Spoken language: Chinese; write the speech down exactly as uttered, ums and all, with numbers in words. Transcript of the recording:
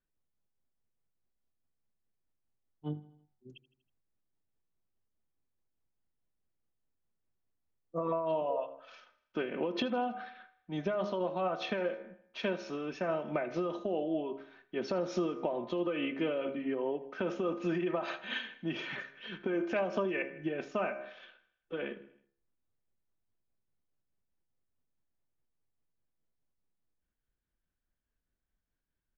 嗯，哦，对，我觉得你这样说的话，确确实像买这货物也算是广州的一个旅游特色之一吧。你对这样说也也算，对。